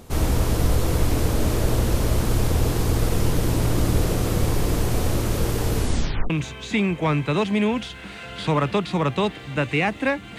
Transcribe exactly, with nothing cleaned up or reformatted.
cinquanta-dos minuts, sobretot, sobretot, de teatre